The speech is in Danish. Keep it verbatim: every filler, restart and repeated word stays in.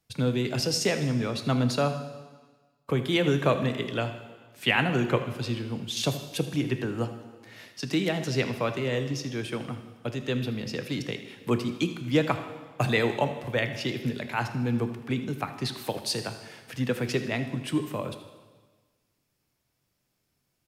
sådan noget ved. Og så ser vi nemlig også, når man så korrigerer vedkommende, eller fjerner vedkommende fra situationen, så, så bliver det bedre. Så det, jeg interesserer mig for, det er alle de situationer, og det er dem, som jeg ser flest af, hvor de ikke virker at lave om på hverken chefen eller Carsten, men hvor problemet faktisk fortsætter. Fordi der for eksempel er en kultur for os,